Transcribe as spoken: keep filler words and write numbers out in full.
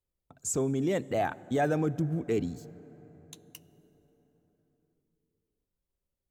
sau miliyan ɗaya ya zama dubu ɗari.